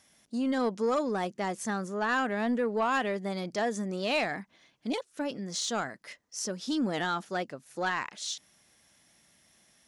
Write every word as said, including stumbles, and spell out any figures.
You know, a blow like that sounds louder underwater than it does in the air, and it frightened the shark, so he went off like a flash.